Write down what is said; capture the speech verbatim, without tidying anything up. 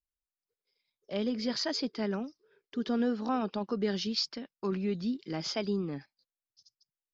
Elle exerça ses talents tout en œuvrant en tant qu'aubergiste au lieu-dit La Saline.